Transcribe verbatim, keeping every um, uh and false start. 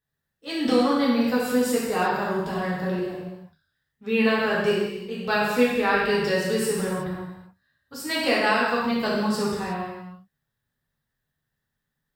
इन दोनों ने मिलकर फिर से प्यार का रूप धारण कर लिया। वीणा का दिल एक बार फिर प्यार के जज्बे से भर उठा। उसने केदार को अपने कदमों से उठाया